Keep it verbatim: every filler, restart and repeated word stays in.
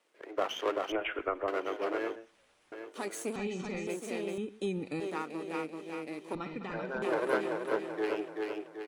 این بحث‌ها نشدن رانندگان تاکسی های اینترنتی این در کمک در